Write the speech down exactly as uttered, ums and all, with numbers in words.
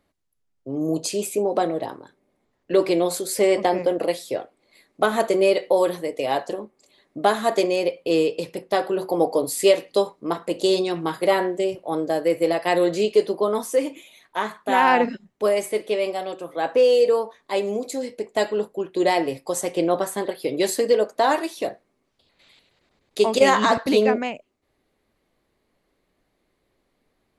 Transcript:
muchísimo panorama, lo que no sucede tanto Ok. en región. Vas a tener obras de teatro, vas a tener eh, espectáculos como conciertos más pequeños, más grandes, onda desde la Karol G que tú conoces Claro. hasta puede ser que vengan otros raperos. Hay muchos espectáculos culturales, cosa que no pasa en región. Yo soy de la octava región, que Ok, queda y aquí. explícame,